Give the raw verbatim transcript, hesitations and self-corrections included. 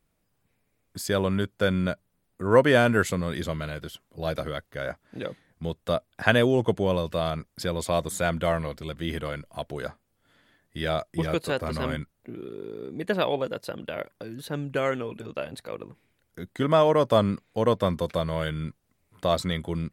siellä on nytten, Robbie Anderson on iso menetys, laitahyökkääjä, Joo. mutta hänen ulkopuoleltaan siellä on saatu Sam Darnoldille vihdoin apuja. Ja, ja tota, sä, noin, Sam, mitä sä oletat Sam, Dar- Sam Darnoldilta ensi kaudella? Kyllä mä odotan, odotan tota noin, taas niin kuin